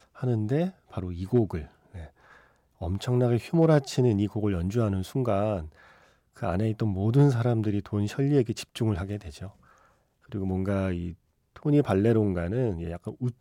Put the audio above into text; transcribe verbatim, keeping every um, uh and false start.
하는데 바로 이 곡을 네, 엄청나게 휘몰아치는 이 곡을 연주하는 순간 그 안에 있던 모든 사람들이 돈 셜리에게 집중을 하게 되죠. 그리고 뭔가 이 토니 발레론가는 약간